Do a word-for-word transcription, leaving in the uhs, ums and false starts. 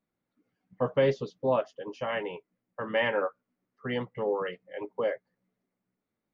Her face was flushed and shiny, her manner peremptory and quick.